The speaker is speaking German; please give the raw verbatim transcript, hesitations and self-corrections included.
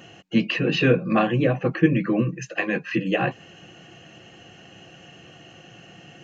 Die Kirche Maria Verkündigung ist eine Filiale